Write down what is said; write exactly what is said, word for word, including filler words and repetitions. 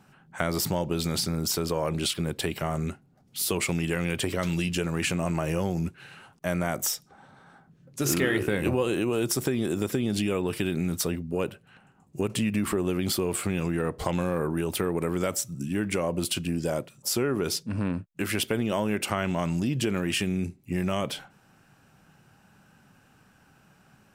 has a small business and it says, oh, I'm just going to take on social media. I'm going to take on lead generation on my own. And that's it's a scary thing. Well, it, it's a thing. The thing is, you got to look at it and it's like, what, what do you do for a living? So if, you know, you're a plumber or a realtor or whatever, that's your job is to do that service. Mm-hmm. If you're spending all your time on lead generation, you're not,